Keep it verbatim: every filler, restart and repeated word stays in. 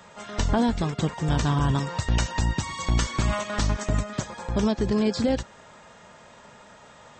Azatlygy türkünlerden galyň. Hormatly dinleýijiler,